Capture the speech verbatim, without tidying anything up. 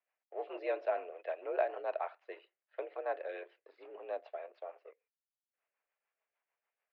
Rufen Sie uns an unter null einhundertachtzig fünfhundertelf siebenhundertzweiundzwanzig.